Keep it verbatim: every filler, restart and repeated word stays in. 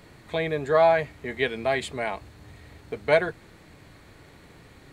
clean and dry, you'll get a nice mount. The better